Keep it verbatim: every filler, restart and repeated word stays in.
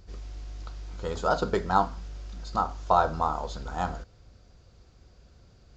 Okay, so that's a big mountain. It's not five miles in diameter.